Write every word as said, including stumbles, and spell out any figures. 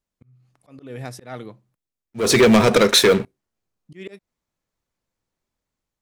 cuando le ves hacer algo. Así que más atracción. Yo diría